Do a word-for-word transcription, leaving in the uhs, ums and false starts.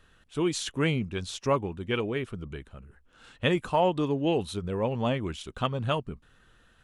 So he screamed and struggled to get away from the big hunter, and he called to the wolves in their own language to come and help him.